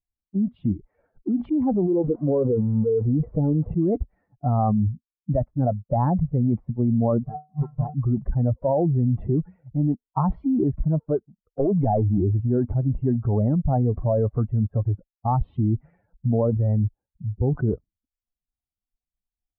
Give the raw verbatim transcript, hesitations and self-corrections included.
Uchi. Uchi has a little bit more of a nerdy sound to it. Um, that's not a bad thing. It's simply more that that group kind of falls into. And then Ashi is kind of what old guys use. If you're talking to your grandpa, you'll probably refer to himself as Ashi more than Boku.